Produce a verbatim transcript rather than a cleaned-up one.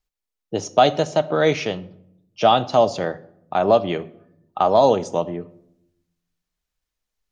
Despite the separation, John tells her, "I love you. I'll always love you."